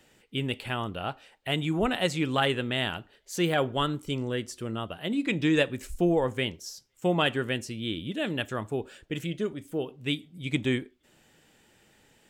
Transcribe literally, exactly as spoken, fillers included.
in the calendar, and you want to, as you lay them out, see how one thing leads to another. And you can do that with four events, four major events a year. You don't even have to run four, but if you do it with four, the you can do